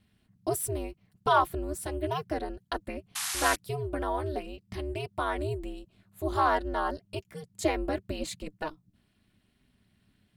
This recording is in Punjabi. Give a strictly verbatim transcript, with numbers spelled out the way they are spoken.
ਉਸਨੇ ਭਾਫ਼ ਨੂੰ ਸੰਘਣਾ ਕਰਨ ਅਤੇ ਵੈਕਿਊਮ ਬਣਾਉਣ ਲਈ ਠੰਡੇ ਪਾਣੀ ਦੀ ਫੁਹਾਰ ਨਾਲ ਇੱਕ ਚੈਂਬਰ ਪੇਸ਼ ਕੀਤਾ।